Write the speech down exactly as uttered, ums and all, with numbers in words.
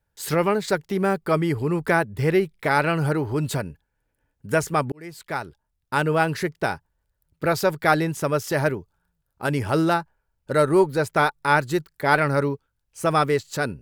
श्रवणशक्तिमा कमी हुनुका धेरै कारणहरू हुन्छन्, जसमा बुढेसकाल, आनुवांशिकता, प्रसवकालीन समस्याहरू अनि हल्ला र रोग जस्ता आर्जित कारणहरू समावेश छन्।